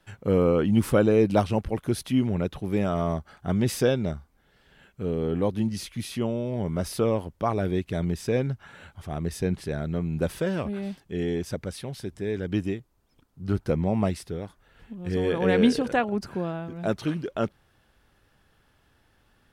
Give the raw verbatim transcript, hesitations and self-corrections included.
Euh, il nous fallait de l'argent pour le costume. On a trouvé un, un mécène. Euh, lors d'une discussion, ma sœur parle avec un mécène. Enfin, un mécène, c'est un homme d'affaires. Oui. Et sa passion, c'était la B D, notamment Meister. Et, on l'a et, mis sur ta route, quoi. Un truc... Un